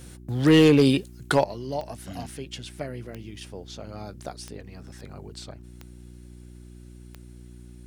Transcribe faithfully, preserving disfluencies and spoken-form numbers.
really got a lot of our features very, very useful. So uh, that's the only other thing I would say.